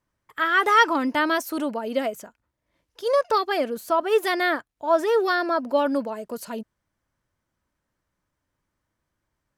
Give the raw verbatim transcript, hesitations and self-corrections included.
आधा घन्टामा सुरु भइरहेछ। किन तपाईँहरू सबैजना अझै वार्म अप गर्नुभएको छैन?